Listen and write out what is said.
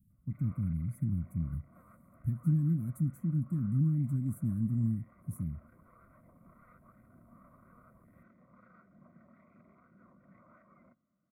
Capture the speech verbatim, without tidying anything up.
어떨까 생각 듭니다. 백준현님 아침 출근 때 눈 온 적이 있으니 안 좋네 했어요.